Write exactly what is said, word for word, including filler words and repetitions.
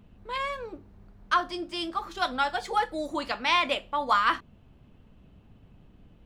แม่งเอาจริงๆก็ช่วยน้อยก็ช่วยกูคุยกับแม่เด็กปะวะ